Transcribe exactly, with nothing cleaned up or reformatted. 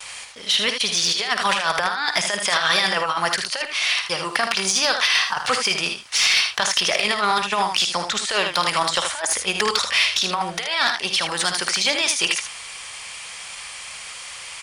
Je vais te dis, j'ai un grand jardin, et ça ne sert à rien d'avoir moi toute seule. Il n'y a aucun plaisir à posséder. Parce qu'il y a énormément de gens qui sont tout seuls dans des grandes surfaces et d'autres qui manquent d'air et qui ont besoin de s'oxygéner. C'est